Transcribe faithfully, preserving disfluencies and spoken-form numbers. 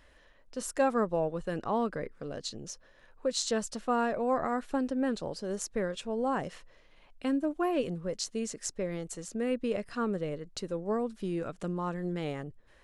discoverable within all great religions, which justify or are fundamental to the spiritual life, and the way in which these experiences may be accommodated to the worldview of the modern man.